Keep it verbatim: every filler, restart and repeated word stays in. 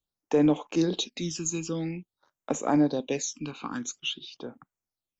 Dennoch gilt diese Saison als eine der besten der Vereinsgeschichte.